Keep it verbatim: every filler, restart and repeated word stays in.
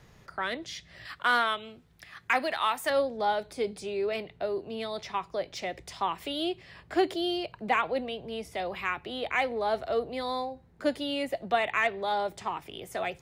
crunch. Um, I would also love to do an oatmeal chocolate chip toffee cookie. That would make me so happy. I love oatmeal cookies, but I love toffee. So I